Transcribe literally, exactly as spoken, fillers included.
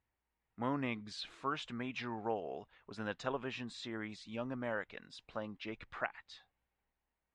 Moenig's first major role was in the television series "Young Americans", playing Jake Pratt.